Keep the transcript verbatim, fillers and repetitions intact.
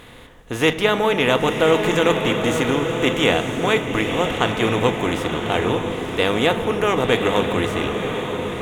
যেতিয়া মই নিৰাপত্তাৰক্ষীজনক টিপ দিছিলোঁ তেতিয়া মই এক বৃহৎ শান্তি অনুভৱ কৰিছিলোঁ আৰু তেওঁ ইয়াক সুন্দৰভাৱে গ্ৰহণ কৰিছিল।